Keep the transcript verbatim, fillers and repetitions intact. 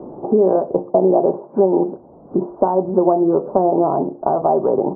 hear if any other strings besides the one you were playing on are vibrating.